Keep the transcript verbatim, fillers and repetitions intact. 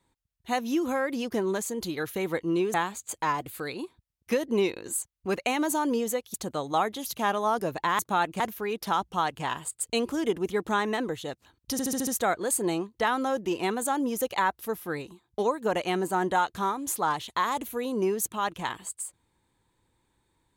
Have you heard you can listen to your favorite newscasts ad-free? Good news! With Amazon Music to the largest catalog of ad-free top podcasts included with your Prime membership. To, to, to start listening, download the Amazon Music app for free or go to amazon.com slash ad-free news podcasts.